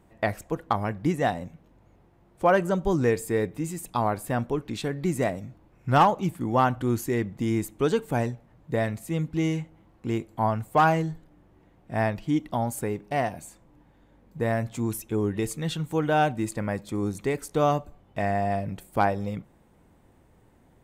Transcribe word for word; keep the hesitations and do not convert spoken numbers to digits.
export our design. For example, let's say this is our sample t-shirt design. Now if you want to save this project file, then simply click on File and hit on Save As. Then choose your destination folder. This time I choose desktop and file name